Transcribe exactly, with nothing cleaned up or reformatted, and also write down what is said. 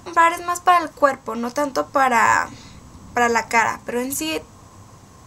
comprar es más para el cuerpo, no tanto para, para la cara, pero en sí